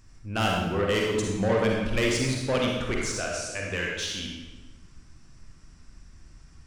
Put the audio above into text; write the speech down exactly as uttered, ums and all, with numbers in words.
None were able to more than place his body twixt us and their chi.